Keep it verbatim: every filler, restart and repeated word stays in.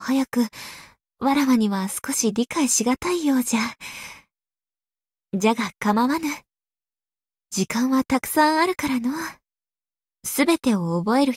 早く、わらわには少し理解しがたいようじゃ。じゃが構わぬ。時間はたくさんあるからの。すべてを覚える